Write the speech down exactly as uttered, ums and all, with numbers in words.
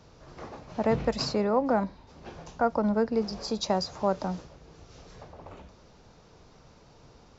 рэпер серега, как он выглядит сейчас, фото